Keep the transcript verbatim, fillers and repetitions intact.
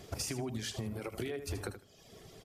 сегодняшнее мероприятие, как